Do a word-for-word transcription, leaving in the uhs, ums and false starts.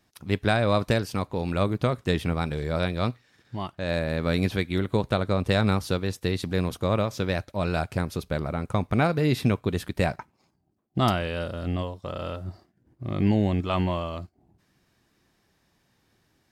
Vi pleier jo av og til å snakke om laguttak, det er ikke nødvendig å gjøre en gang. Det var ingen som fikk julekort eller karantener, så hvis det ikke blir noen skader, så vet alle hvem som spiller den kampen her. Det er ikke noe å diskutere. Nei, når uh, Moen glemmer